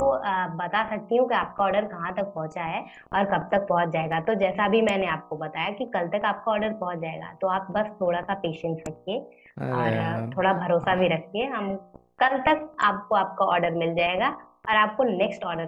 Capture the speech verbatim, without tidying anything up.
आ, बता सकती हूँ कि आपका ऑर्डर कहाँ तक पहुँचा है और कब तक पहुँच जाएगा। तो जैसा भी मैंने आपको बताया कि कल तक आपका ऑर्डर पहुँच जाएगा, तो आप बस थोड़ा सा पेशेंस रखिए अरे और आ, यार। थोड़ा भरोसा भी रखिए। हम कल तक आपको आपका ऑर्डर मिल जाएगा और आपको नेक्स्ट ऑर्डर